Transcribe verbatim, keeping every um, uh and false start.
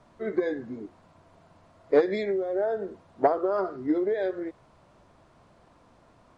dendi. Emir veren bana yürü emri.